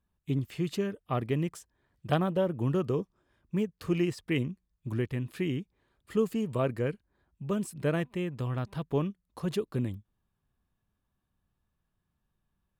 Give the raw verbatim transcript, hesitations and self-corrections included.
ᱤᱧ future organics ᱫᱟᱱᱟᱫᱟᱨ ᱜᱩᱰᱟᱹ ᱫᱚ ᱢᱤᱛ ᱛᱷᱩᱞᱤ ᱥᱯᱨᱤᱝ ᱜᱞᱩᱴᱮᱱ ᱯᱷᱨᱤ ᱯᱷᱞᱩᱯᱷᱯᱷᱤ ᱵᱟᱨᱜᱟᱨ ᱵᱟᱱᱥ ᱫᱟᱨᱟᱭᱛᱮ ᱫᱚᱲᱦᱟ ᱛᱷᱟᱯᱚᱱ ᱠᱷᱚᱡᱚᱜ ᱠᱟᱹᱱᱟᱧ ᱾